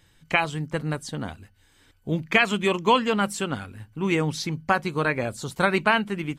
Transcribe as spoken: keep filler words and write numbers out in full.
Caso internazionale. Un caso di orgoglio nazionale. Lui è un simpatico ragazzo, straripante di